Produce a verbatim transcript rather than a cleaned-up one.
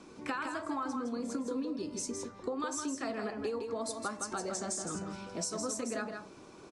Casa com as Mamães São Dominguense. Como assim, Cairana, eu posso participar dessa ação? É só você gravar